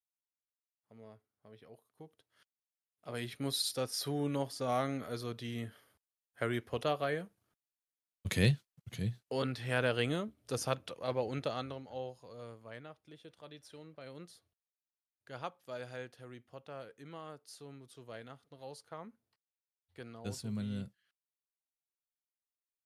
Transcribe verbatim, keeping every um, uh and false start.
Hammer, habe ich auch geguckt. Aber ich muss dazu noch sagen, also die Harry Potter-Reihe. Okay, okay. Und Herr der Ringe. Das hat aber unter anderem auch äh, weihnachtliche Traditionen bei uns gehabt, weil halt Harry Potter immer zum, zu Weihnachten rauskam. Genau. Das wäre meine...